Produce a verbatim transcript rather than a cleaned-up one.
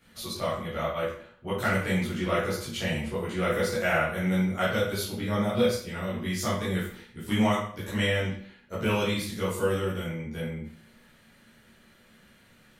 was talking about, like, what kind of things would you like us to change? What would you like us to add? And then I bet this will be on that list. You know, it'll be something if, if we want the command abilities to go further, then, then